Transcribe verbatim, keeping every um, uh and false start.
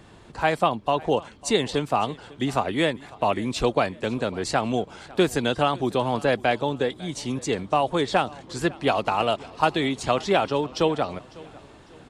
开放包括健身房、理法院、保龄球馆等等的项目。对此呢，特朗普总统在白宫的疫情简报会上，只是表达了他对于乔治亚州州长的。